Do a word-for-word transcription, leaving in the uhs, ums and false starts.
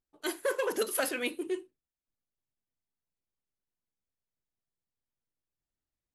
Tanto faz pra mim.